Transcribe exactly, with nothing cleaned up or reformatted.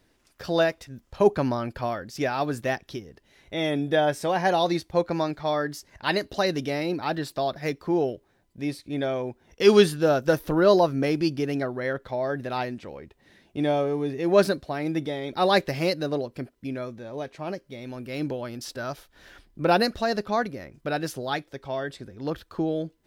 collect Pokemon cards. Yeah, I was that kid. And uh, so I had all these Pokemon cards. I didn't play the game. I just thought, hey, cool. These, you know, it was the the thrill of maybe getting a rare card that I enjoyed. You know, it was it wasn't playing the game. I liked the hand, the little, you know, the electronic game on Game Boy and stuff. But I didn't play the card game. But I just liked the cards because they looked cool.